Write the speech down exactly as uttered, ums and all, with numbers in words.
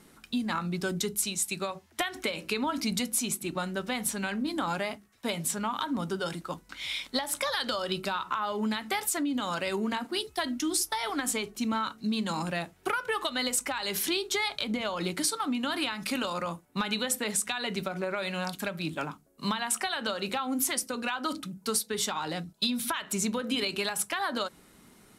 in ambito jazzistico. Tant'è che molti jazzisti, quando pensano al minore, pensano al modo dorico. La scala dorica ha una terza minore, una quinta giusta e una settima minore, proprio come le scale frigie ed eolie, che sono minori anche loro, ma di queste scale ti parlerò in un'altra pillola. Ma la scala dorica ha un sesto grado tutto speciale. Infatti si può dire che la scala dorica